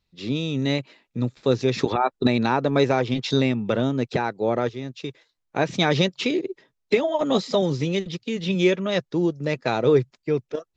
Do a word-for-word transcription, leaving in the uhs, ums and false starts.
Gin, né? Não fazia churrasco nem nada, mas a gente lembrando que agora a gente, assim, a gente tem uma noçãozinha de que dinheiro não é tudo, né, cara? Oi, porque o tanto